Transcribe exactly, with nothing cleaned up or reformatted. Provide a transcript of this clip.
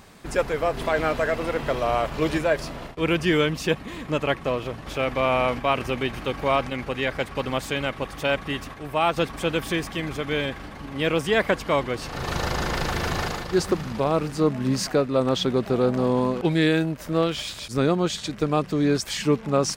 Inicjatywa fajna, taka rozrywka dla ludzi ze wsi. Urodziłem się na traktorze. Trzeba bardzo być dokładnym, podjechać pod maszynę, podczepić, uważać przede wszystkim, żeby nie rozjechać kogoś. Jest to bardzo bliska dla naszego terenu umiejętność. Znajomość tematu jest wśród nas